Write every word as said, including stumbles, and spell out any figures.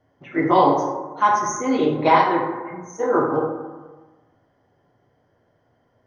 revolt, Hattusili gathered considerable